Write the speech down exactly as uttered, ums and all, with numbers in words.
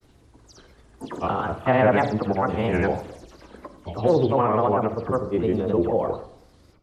Uh, and I got some more manual. The holes is one I don't have to perfectly dig in the door.